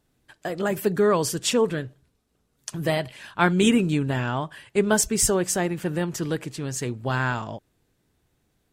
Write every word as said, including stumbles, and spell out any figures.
like the girls, the children that are meeting you now, it must be so exciting for them to look at you and say, wow,